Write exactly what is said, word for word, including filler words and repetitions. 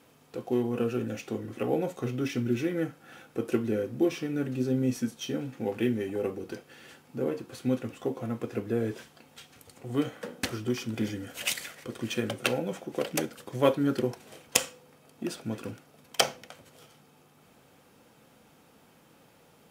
Такое выражение, что микроволновка в ждущем режиме потребляет больше энергии за месяц, чем во время ее работы. Давайте посмотрим, сколько она потребляет в ждущем режиме. Подключаем микроволновку к ваттметру и смотрим.